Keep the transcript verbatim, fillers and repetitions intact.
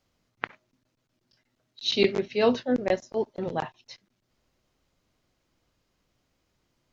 She refilled her vessel and left.